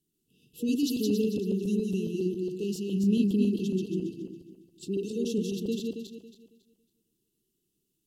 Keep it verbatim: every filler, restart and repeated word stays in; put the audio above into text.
Fue destruido por el río de Eufrates en mil quinientos nueve. Sus restos